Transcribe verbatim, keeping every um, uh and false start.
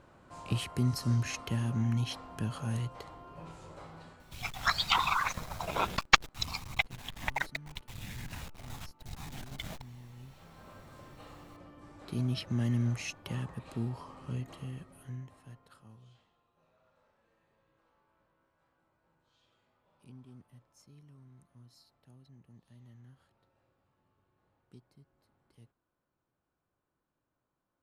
Ich bin zum Sterben nicht bereit. Den ich meinem Sterbebuch heute anvertraue. In den Erzählungen aus Tausend und einer Nacht bittet